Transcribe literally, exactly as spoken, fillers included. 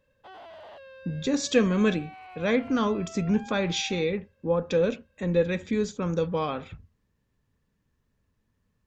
Just a memory. Right now it signified shade, water, and a refuse from the war.